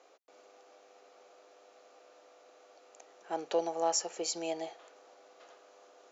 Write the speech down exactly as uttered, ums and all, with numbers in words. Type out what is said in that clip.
антон власов измены